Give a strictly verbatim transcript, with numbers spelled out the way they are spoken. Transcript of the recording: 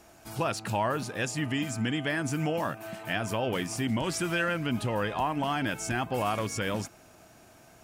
plus cars, S U Vs, minivans, and more. As always, see most of their inventory online at Sample Auto Sales.